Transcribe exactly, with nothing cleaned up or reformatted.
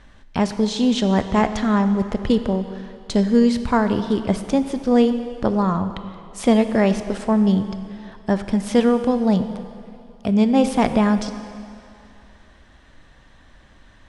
as was usual at that time with the people to whose party he ostensibly belonged, said a grace before meat of considerable length, and then they sat down to